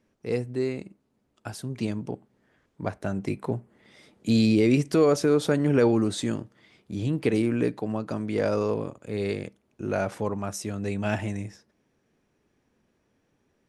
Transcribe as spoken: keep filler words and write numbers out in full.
desde hace un tiempo, bastantico, y he visto hace dos años la evolución. Y es increíble cómo ha cambiado eh, la formación de imágenes.